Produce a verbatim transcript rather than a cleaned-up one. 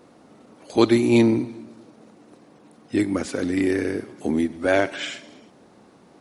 خود این یک مسئله امیدبخش